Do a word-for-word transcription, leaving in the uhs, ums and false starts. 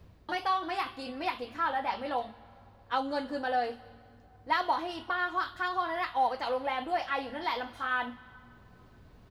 ไม่ต้องไม่อยากกินไม่อยากกินข้าวแล้วแดกไม่ลงเอาเงินคืนมาเลยแล้วบอกให้ป้าข้างห้องนั้นออกไปจากโรงแรมด้วยไออยู่นั่นแหละรำคาญ